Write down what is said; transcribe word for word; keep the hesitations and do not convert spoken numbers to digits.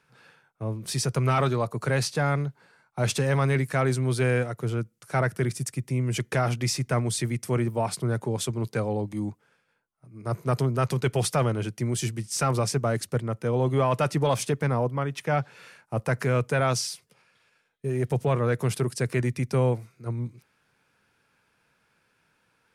si sa tam narodil ako kresťan a ešte evangelikalizmus je akože charakteristický tým, že každý si tam musí vytvoriť vlastnú nejakú osobnú teológiu. Na, na, tom, na tom to je postavené, že ty musíš byť sám za seba expert na teológiu, ale tá ti bola vštepená od malička a tak teraz je, je populárna rekonštrukcia, kedy títo